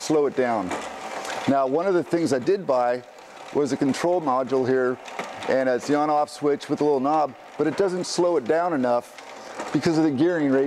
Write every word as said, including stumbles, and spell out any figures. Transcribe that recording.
slow it down. Now, one of the things I did buy was a control module here, and it's the on-off switch with a little knob, but it doesn't slow it down enough because of the gearing rate.